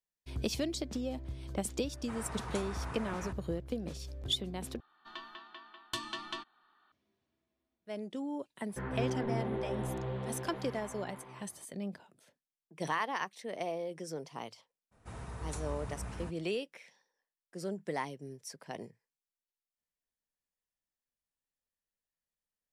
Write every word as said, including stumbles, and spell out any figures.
Ich wünsche dir, dass dich dieses Gespräch genauso berührt wie mich. Schön, dass du... Wenn du ans Älterwerden denkst, was kommt dir da so als erstes in den Kopf? Gerade aktuell Gesundheit. Also das Privileg, gesund bleiben zu können.